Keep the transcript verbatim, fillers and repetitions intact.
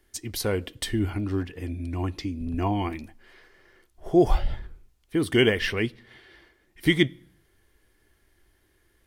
It's episode two hundred ninety-nine. Whew, feels good actually. If you could